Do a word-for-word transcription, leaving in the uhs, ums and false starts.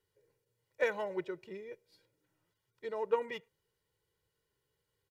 at home with your kids. You know, don't be